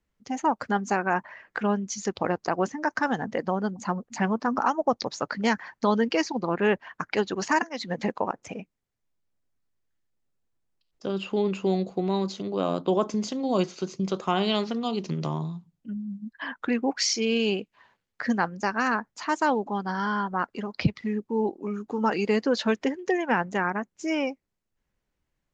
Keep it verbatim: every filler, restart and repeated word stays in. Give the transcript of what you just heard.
해서 그 남자가 그런 짓을 벌였다고 생각하면 안 돼. 너는 잘, 잘못한 거 아무것도 없어. 그냥 너는 계속 너를 아껴주고 사랑해주면 될 것 같아. 진짜 좋은 조언 고마워, 친구야. 너 같은 친구가 있어서 진짜 다행이라는 생각이 든다. 음, 그리고 혹시 그 남자가 찾아오거나 막 이렇게 빌고 울고 막 이래도 절대 흔들리면 안 돼. 알았지?